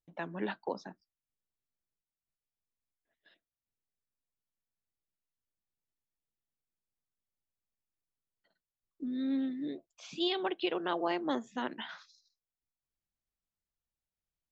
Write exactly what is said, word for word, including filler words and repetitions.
Estamos las cosas. Mm, sí, amor, quiero un agua de manzana.